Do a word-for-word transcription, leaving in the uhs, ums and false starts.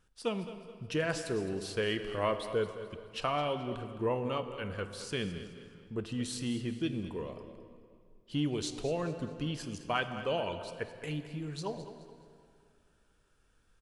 Some jester will say, perhaps, that the child would have grown up and have sinned, but you see he didn't grow up. He was torn to pieces by the dogs at eight years old.